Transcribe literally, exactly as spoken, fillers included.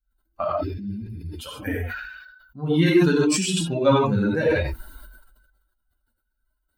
아, 그렇죠. 네. 뭐 이 얘기 들으면 취지도 공감은 되는데